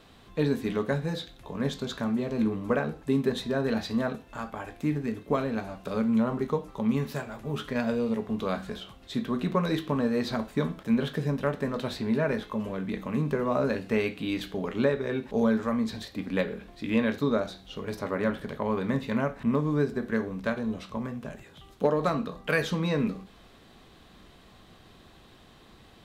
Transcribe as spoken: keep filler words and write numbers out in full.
Es decir, lo que haces con esto es cambiar el umbral de intensidad de la señal a partir del cual el adaptador inalámbrico comienza la búsqueda de otro punto de acceso. Si tu equipo no dispone de esa opción, tendrás que centrarte en otras similares como el Beacon Interval, el T X Power Level o el Roaming Sensitive Level. Si tienes dudas sobre estas variables que te acabo de mencionar, no dudes de preguntar en los comentarios. Por lo tanto, resumiendo,